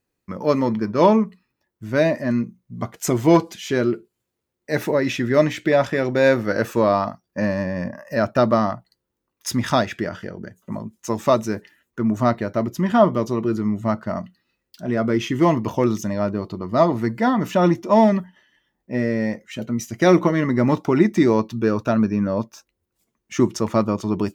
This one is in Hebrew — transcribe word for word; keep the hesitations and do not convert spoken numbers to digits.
מאוד מאוד גדול, והן בקצוות של איפה האי שוויון השפיע הכי הרבה, ואיפה ההאטה בצמיחה השפיע הכי הרבה. כלומר, צרפת זה במובהק ההאטה בצמיחה, ובארצות הברית זה במובהק העלייה באי שוויון, ובכל זאת זה נראה די אותו דבר, וגם אפשר לטעון, שאתה מסתכל על כל מיני מגמות פוליטיות באותן מדינות, שוב, צרפת וארצות הברית